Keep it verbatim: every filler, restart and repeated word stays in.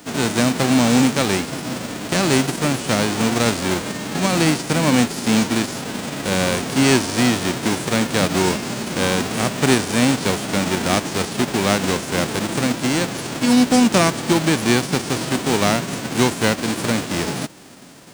representa uma única lei, que é a lei de franchise no Brasil. Uma lei extremamente simples, é, que exige que o franqueador é, apresente aos candidatos a circular de oferta de franquia e um contrato que obedeça essa circular de oferta de franquia.